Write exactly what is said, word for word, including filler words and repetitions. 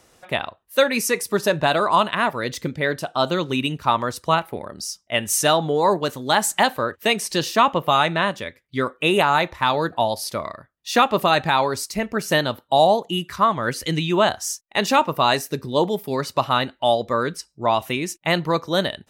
checkout, thirty-six percent better on average compared to other leading commerce platforms, and sell more with less effort thanks to Shopify Magic, your A I-powered all-star. Shopify powers ten percent of all e-commerce in the U S, and Shopify's the global force behind Allbirds, Rothy's, and Brooklinen.